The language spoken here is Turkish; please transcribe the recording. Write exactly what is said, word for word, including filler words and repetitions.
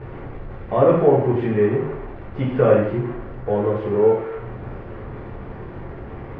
Ara form profilleri, tik tariki, ondan sonra o